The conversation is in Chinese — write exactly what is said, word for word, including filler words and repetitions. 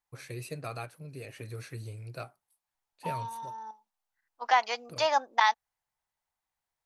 谁先到达终点谁就是赢的，这样子。嗯，我感觉你对。这个难